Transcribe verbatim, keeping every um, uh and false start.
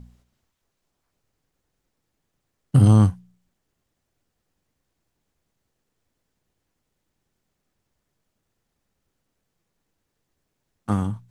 Ờ, ờ.